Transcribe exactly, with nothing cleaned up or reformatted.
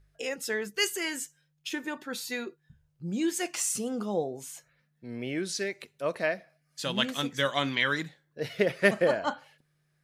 answers. This is Trivial Pursuit music singles. Music, okay. So like un- they're unmarried? Yeah.